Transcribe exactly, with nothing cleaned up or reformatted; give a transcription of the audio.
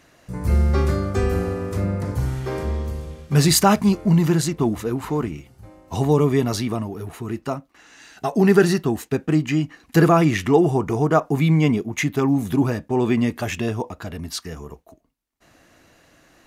Mezi státní univerzitou v Euforii, hovorově nazývanou Euforita, a univerzitou v Pepridži trvá již dlouho dohoda o výměně učitelů v druhé polovině každého akademického roku.